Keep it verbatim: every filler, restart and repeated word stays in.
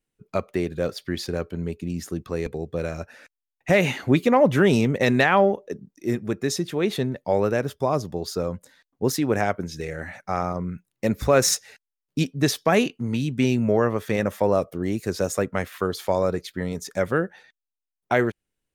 update it up, spruce it up, and make it easily playable. But uh, hey, we can all dream. And now it, with this situation, all of that is plausible. So we'll see what happens there. Um, and plus, e- despite me being more of a fan of Fallout three, because that's like my first Fallout experience ever, I